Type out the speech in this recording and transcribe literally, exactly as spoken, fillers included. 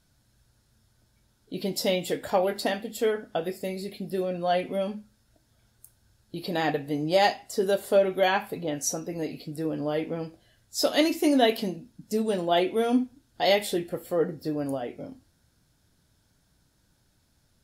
You can change your color temperature, other things you can do in Lightroom. You can add a vignette to the photograph, again, something that you can do in Lightroom. So anything that I can do in Lightroom, I actually prefer to do in Lightroom.